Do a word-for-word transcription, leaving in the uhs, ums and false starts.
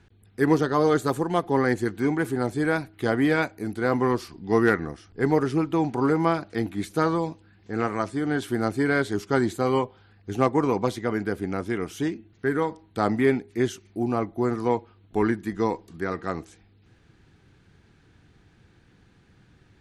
Hemos acabado de esta forma con la incertidumbre financiera que había entre ambos gobiernos. Hemos resuelto un problema enquistado en las relaciones financieras Euskadi-Estado. Es un acuerdo básicamente financiero, sí, pero también es un acuerdo político de alcance.